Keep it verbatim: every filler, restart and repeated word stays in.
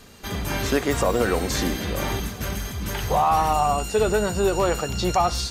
其实可以找那个容器，你知道吗？哇，这个真的是会很激发